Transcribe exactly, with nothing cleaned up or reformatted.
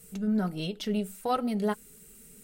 liczby mnogiej, czyli w formie dla